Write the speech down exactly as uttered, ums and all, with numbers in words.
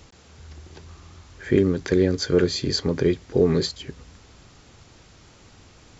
фильм итальянцы в россии смотреть полностью